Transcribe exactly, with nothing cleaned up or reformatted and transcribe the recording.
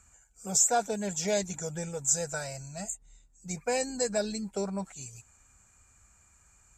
Lo stato energetico dello Z N dipende dall'intorno chimico.